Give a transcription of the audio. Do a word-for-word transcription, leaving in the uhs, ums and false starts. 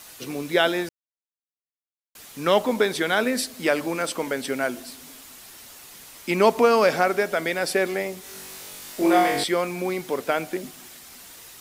mundiales no convencionales y algunas convencionales. Y no puedo dejar de también hacerle una mención muy importante